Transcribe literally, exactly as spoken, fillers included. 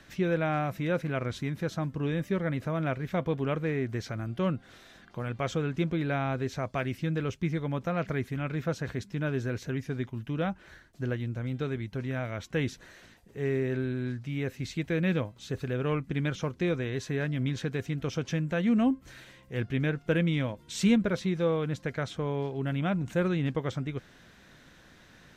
de la ciudad y la residencia San Prudencio organizaban la rifa popular de, de San Antón. Con el paso del tiempo y la desaparición del hospicio como tal, la tradicional rifa se gestiona desde el Servicio de Cultura del Ayuntamiento de Vitoria-Gasteiz. El diecisiete de enero se celebró el primer sorteo de ese año mil setecientos ochenta y uno. El primer premio siempre ha sido, en este caso, un animal, un cerdo, y en épocas antiguas